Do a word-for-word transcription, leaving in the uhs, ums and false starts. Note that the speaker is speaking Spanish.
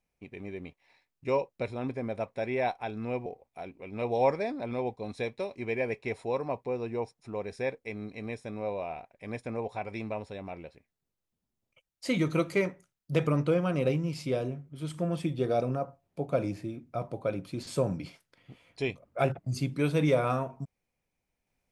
y de mí, de mí. Yo personalmente me adaptaría al nuevo, al, al nuevo orden, al nuevo concepto y vería de qué forma puedo yo florecer en, en este nueva, en este nuevo jardín, vamos a llamarle así. Sí, yo creo que de pronto de manera inicial, eso es como si llegara un apocalipsis, apocalipsis zombie. Sí, Al principio sería